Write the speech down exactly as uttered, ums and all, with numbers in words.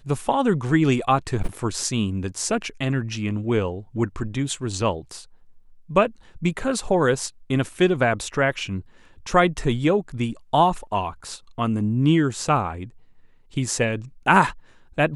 The father Greeley ought to have foreseen that such energy and will would produce results. But because Horace, in a fit of abstraction, tried to yoke the off ox on the near side, he said, "Ah, that